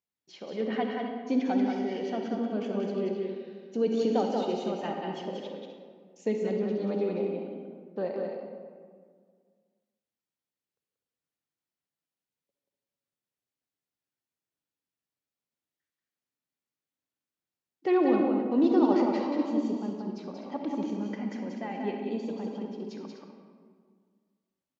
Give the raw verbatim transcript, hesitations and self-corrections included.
球，就他他经常就是上初中的时候就是就会提早去学校打篮球，所以可能就是因为这个原因。对对。但是我我们一个老师超级喜欢足球，他不仅喜欢看球赛，也也喜欢踢足球。